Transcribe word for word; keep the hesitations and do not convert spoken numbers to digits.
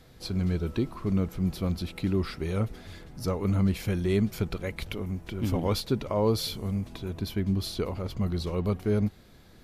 Zentimeter dick, hundertfünfundzwanzig Kilo schwer, sah unheimlich verlähmt, verdreckt und äh, mhm. verrostet aus und äh, deswegen musste auch erstmal gesäubert werden.